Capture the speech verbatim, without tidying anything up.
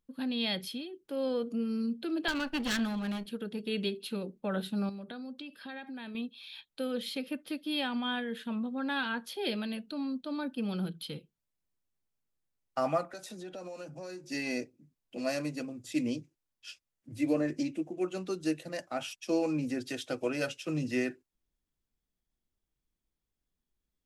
ওখানেই আছি। তো উম, তুমি তো আমাকে জানো, মানে ছোট থেকেই দেখছো পড়াশোনা মোটামুটি খারাপ না আমি। তো সেক্ষেত্রে কি আমার সম্ভাবনা আছে? মানে তুম তোমার কি মনে হচ্ছে? আমার কাছে যেটা মনে হয় যে তোমায় আমি যেমন চিনি, জীবনের এইটুকু পর্যন্ত যেখানে আসছো নিজের চেষ্টা করেই আসছো, নিজের